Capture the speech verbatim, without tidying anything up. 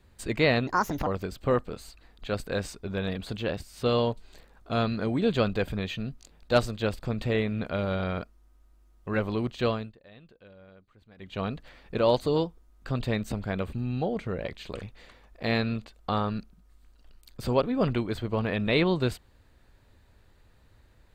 It's again awesome for this purpose, just as the name suggests. So um, a wheel joint definition doesn't just contain a revolute joint and a prismatic joint, it also contains some kind of motor actually. And um, so what we want to do is we want to enable this